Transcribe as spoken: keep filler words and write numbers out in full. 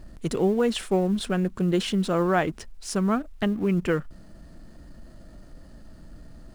It always forms when the conditions are right, summer and winter.